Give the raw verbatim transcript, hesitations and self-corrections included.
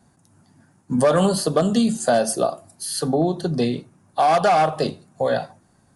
ਵਰੁਣ ਸਬੰਧੀ ਫ਼ੈਸਲਾ ਸਬੂਤ ਦੇ ਆਧਾਰ ਤੇ ਹੋਇਆ